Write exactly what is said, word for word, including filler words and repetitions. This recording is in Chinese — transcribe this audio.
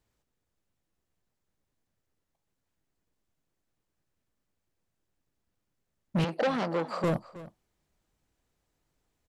没挂过科。